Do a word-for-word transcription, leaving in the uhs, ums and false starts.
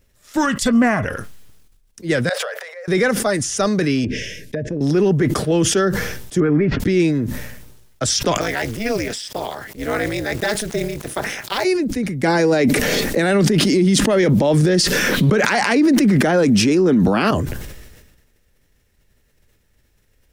for it to matter. Yeah, that's right. They, they got to find somebody that's a little bit closer to at least being a star, like ideally a star. You know what I mean? Like that's what they need to find. I even think a guy like, and I don't think he, he's probably above this, but I, I even think a guy like Jaylen Brown.